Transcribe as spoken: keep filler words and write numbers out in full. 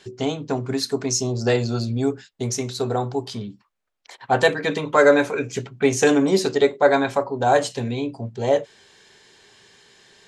tem, então por isso que eu pensei nos dez, doze mil, tem que sempre sobrar um pouquinho. Até porque eu tenho que pagar minha... Tipo, pensando nisso, eu teria que pagar minha faculdade também, completa.